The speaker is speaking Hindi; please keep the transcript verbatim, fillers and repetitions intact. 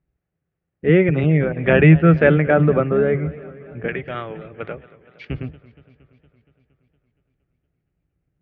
एक नहीं, घड़ी तो सेल निकाल दो बंद हो जाएगी, घड़ी कहाँ होगा बताओ।